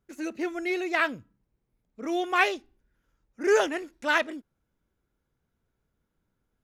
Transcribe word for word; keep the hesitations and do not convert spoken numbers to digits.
สือพิมพ์วันนี้หรือยังรู้ไหมเรื่องนั้นกลายเป็น